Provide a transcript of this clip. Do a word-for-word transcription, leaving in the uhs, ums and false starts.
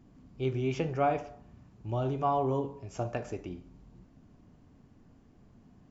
Aviation Drive Merlimau Road and Suntec City